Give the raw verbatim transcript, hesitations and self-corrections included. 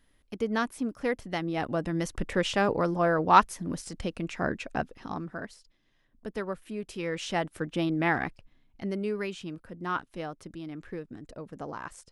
It did not seem clear to them yet whether Miss Patricia or Lawyer Watson was to take in charge of Elmhurst, but there were few tears shed for Jane Merrick, and the new regime could not fail to be an improvement over the last.